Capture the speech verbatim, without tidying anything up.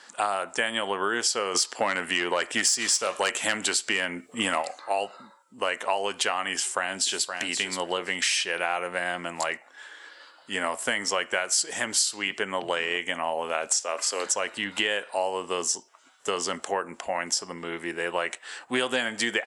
uh, Daniel LaRusso's point of view, like you see stuff like him just being, you know, all like all of Johnny's friends just friends beating just the living shit out of him, and like, you know, things like that, him sweeping the leg and all of that stuff. So it's like you get all of those those important points of the movie. They like wheeled in and do the